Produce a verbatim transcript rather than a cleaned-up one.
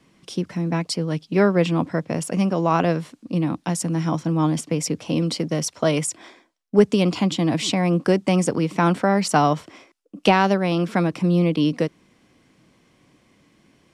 keep coming back to like your original purpose. I think a lot of, you know, us in the health and wellness space who came to this place with the intention of sharing good things that we've found for ourselves, gathering from a community good